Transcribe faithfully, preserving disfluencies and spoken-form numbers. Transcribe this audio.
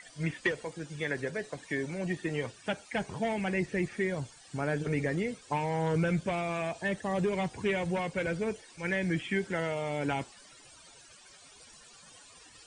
Mister Fox qui a la diabète parce que, mon Dieu Seigneur, ça fait quatre ans, mal essaye faire. Moi, n'a jamais gagné. En même pas un quart d'heure après avoir appelé à l'autre, moi, un monsieur qui l'a